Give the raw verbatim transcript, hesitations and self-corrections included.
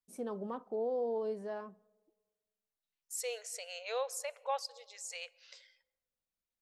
ensina alguma coisa. Sim, sim. Eu sempre gosto de dizer.